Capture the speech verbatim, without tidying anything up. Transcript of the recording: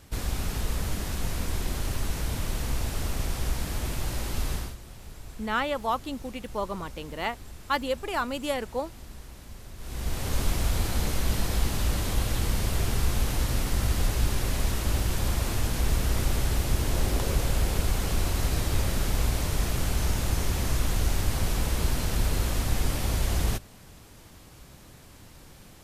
நாயை வாக்கிங் கூட்டிட்டு போக மாட்டேங்கிற, அது எப்படி அமைதியா இருக்கும்?